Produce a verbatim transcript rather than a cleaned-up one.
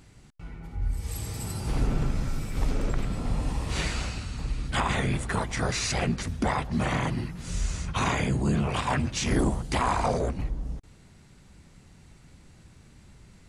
I've got your scent, Batman. I will hunt you down.